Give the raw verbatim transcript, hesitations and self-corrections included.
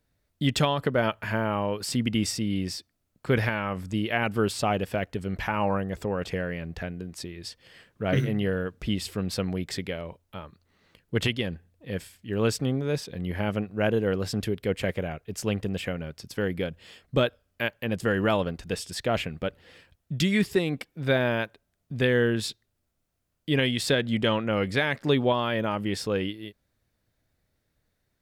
You talk about how C B D Cs could have the adverse side effect of empowering authoritarian tendencies, right? Mm-hmm. In your piece from some weeks ago, um, which again, if you're listening to this and you haven't read it or listened to it, go check it out. It's linked in the show notes. It's very good, but and it's very relevant to this discussion. But do you think that there's, you know, you said you don't know exactly why, and obviously